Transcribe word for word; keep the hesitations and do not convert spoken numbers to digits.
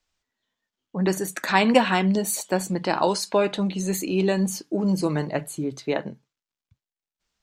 Und es ist kein Geheimnis, dass mit der Ausbeutung dieses Elends Unsummen erzielt werden.